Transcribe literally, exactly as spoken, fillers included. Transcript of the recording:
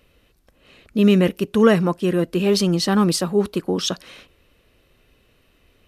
Nimimerkki Tulehmo kirjoitti Helsingin Sanomissa huhtikuussa,